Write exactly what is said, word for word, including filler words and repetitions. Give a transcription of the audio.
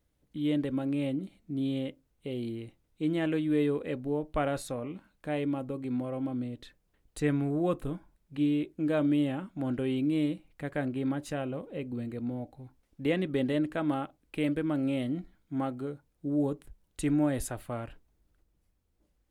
yiende mang'eny nie iye. Inyalo yueyo e bwo parasol ka imadho gimoro mamit. Tem wuotho gi ngamia mondo ing'e kaka ngima chalo e gwenge moko. Diani bende en kama kembe mang'eny mag wuoth timoe safar.